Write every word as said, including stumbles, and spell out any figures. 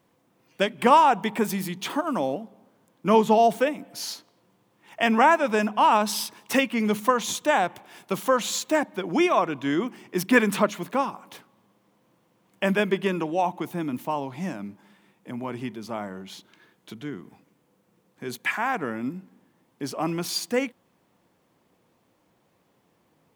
That God, because he's eternal, knows all things. And rather than us taking the first step, the first step that we ought to do is get in touch with God. And then begin to walk with him and follow him in what he desires to do. His pattern is unmistakable.